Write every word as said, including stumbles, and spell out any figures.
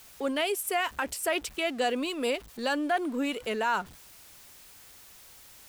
उन्नैस सए अठसठि के गर्मीमे लन्दन घुरि अयलाह।